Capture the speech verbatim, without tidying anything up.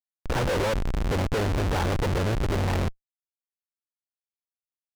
ถ้าเกิดว่าผมเป็นคนกลางแล้วผมจะรู้สึกยังไง